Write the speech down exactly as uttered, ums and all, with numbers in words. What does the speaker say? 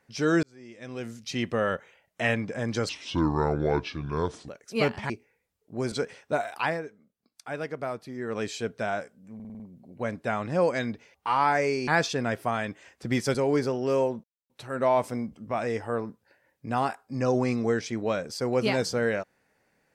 Jersey and live cheaper and and just sit around watching Netflix. Yeah. But Patty was I had I had like about two year relationship that went downhill, and I passion I find to be so it's always a little turned off and by her not knowing where she was. So it wasn't yeah. necessarily a